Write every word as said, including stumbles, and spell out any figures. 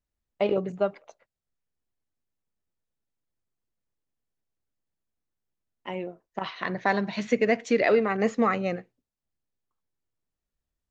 ايوه بالظبط. ايوه صح، انا فعلا بحس كده كتير قوي مع ناس معينه.